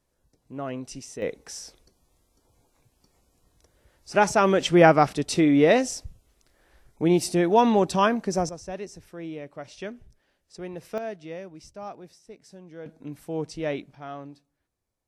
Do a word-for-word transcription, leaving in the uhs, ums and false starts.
ninety-six. So that's how much we have after two years. We need to do it one more time because, as I said, it's a three-year question. So in the third year, we start with six hundred forty-eight pounds